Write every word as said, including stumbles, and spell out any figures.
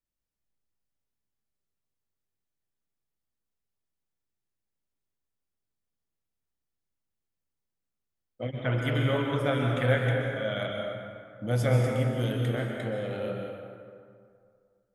انت بتجيب اللي هو مثلا كراك، آه، مثلا تجيب كراك، آه،